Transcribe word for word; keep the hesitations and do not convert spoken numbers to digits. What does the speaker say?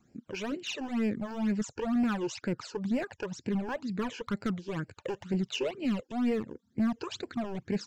женщины не воспринимались как субъект, а воспринимались больше как объект этого лечения. И не то, что к ним не